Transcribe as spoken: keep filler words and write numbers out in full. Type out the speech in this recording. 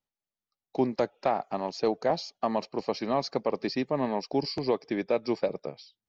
Contactar, en el seu cas, amb els professionals que participen en els cursos o activitats ofertes.